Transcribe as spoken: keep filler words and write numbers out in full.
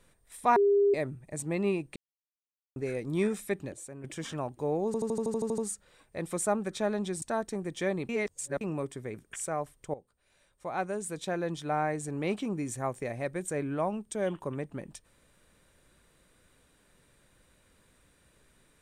five a m as many their new fitness and nutritional goals, and for some the challenge is starting the journey, motivate self-talk. For others, the challenge lies in making these healthier habits a long-term commitment.